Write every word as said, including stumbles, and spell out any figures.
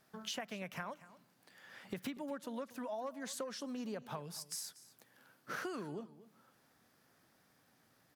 checking account, if people were to look through all of your social media posts, who